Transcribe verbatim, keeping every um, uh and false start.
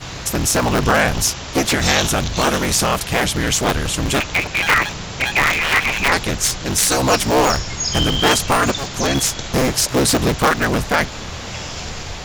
than similar brands. Get your hands on buttery soft cashmere sweaters from just jackets and so much more. And the best part about Quince, they exclusively partner with fact